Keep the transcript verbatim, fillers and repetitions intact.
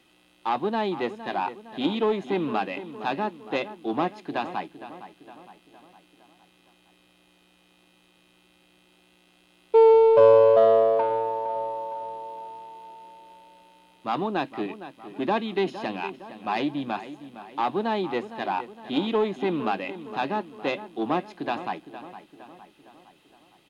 危ないですから黄色い線まで下がってお待ちください。まもなく下り列車が参ります。危ないですから黄色い線まで下がってお待ちください。